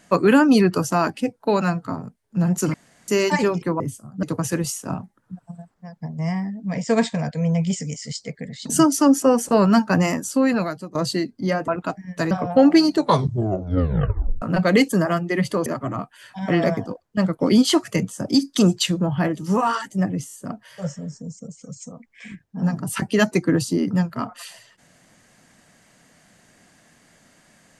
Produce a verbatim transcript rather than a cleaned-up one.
裏見るとさ、結構なんか、なんつうの、経済状況はさ、とかするしさ。なんかね、まあ、忙しくなるとみんなギスギスしてくるしね。そうそうそうそう。なんかね、そういうのがちょっと私嫌で悪かったり、なんかコンビニとか、なんか列並んでる人だから、あれだけど、なんかこう飲食店ってさ、一気に注文入るとブワーってなるしさ。そうそうそうそうそう。なんか先立ってくるし、なんか、